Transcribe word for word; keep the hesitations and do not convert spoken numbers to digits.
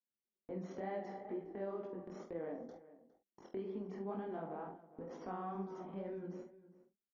Instead, be filled with the Spirit, speaking to one another with psalms, hymns,